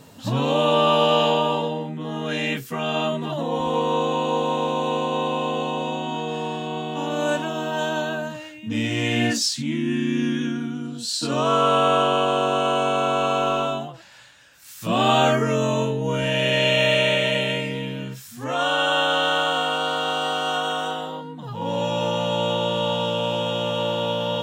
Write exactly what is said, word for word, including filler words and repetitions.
home away from home. But I miss you so, far away from home.